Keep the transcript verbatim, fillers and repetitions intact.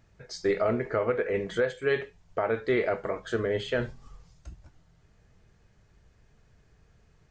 It's the uncovered interest rate parity approximation.